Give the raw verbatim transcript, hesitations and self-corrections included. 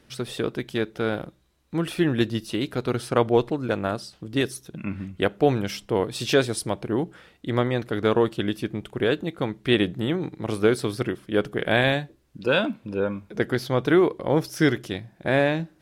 что все-таки это мультфильм для детей, который сработал для нас в детстве. Mm-hmm. Я помню, что сейчас я смотрю, и момент, когда Рокки летит над курятником, перед ним раздается взрыв. Я такой, э Да, да. Я такой смотрю, он в цирке, э